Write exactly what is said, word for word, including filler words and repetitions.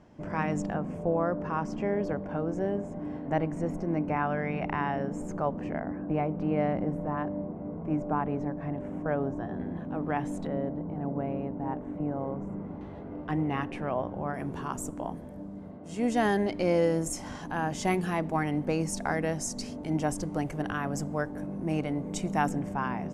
Comprised of four postures or poses that exist in the gallery as sculpture. The idea is that these bodies are kind of frozen, arrested in a way that feels unnatural or impossible. Zhu Zhen is a Shanghai-born and based artist. In just a blink of an eye was a work made in two thousand five.